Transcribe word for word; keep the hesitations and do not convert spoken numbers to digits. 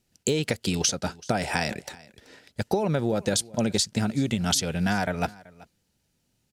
eikä kiusata tai häiritä. Ja kolmevuotias olikin sitten ihan ydinasioiden äärellä.